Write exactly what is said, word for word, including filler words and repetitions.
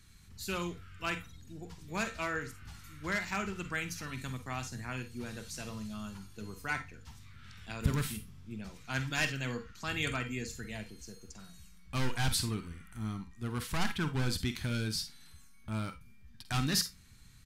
So, like, what are, where, how did the brainstorming come across, and how did you end up settling on the refractor? Out of, ref- you, you know, I imagine there were plenty of ideas for gadgets at the time. Oh, absolutely. Um, the refractor was because uh, on this